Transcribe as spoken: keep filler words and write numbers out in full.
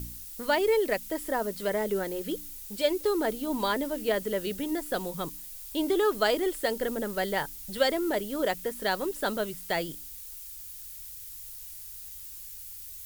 Viral రక్తస్రావ జ్వరాలు అనేవి జంతు మరియు మానవ వ్యాధుల విభిన్న సమూహం, ఇందులో వైరల్ సంక్రమణం వల్ల జ్వరం మరియు రక్తస్రావం సంభవిస్తాయి.